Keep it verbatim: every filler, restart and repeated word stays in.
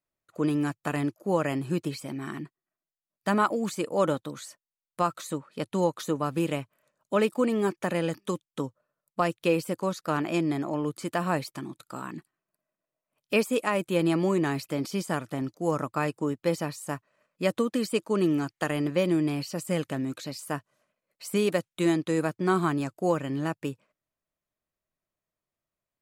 kuningattaren kuoren hytisemään. Tämä uusi odotus, paksu ja tuoksuva vire, oli kuningattarelle tuttu, vaikkei se koskaan ennen ollut sitä haistanutkaan. Esiäitien ja muinaisten sisarten kuoro kaikui pesässä ja tutisi kuningattaren venyneessä selkämyksessä. Siivet työntyivät nahan ja kuoren läpi.